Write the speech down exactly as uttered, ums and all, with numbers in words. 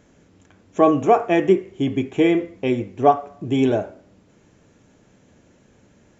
from drug addict he became a drug dealer